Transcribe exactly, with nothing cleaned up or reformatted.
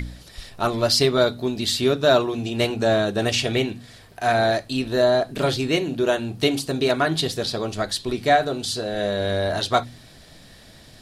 en la seva condició de londinenc de, de naixement eh, i de resident durant temps també a Manchester, segons va explicar, doncs eh, es va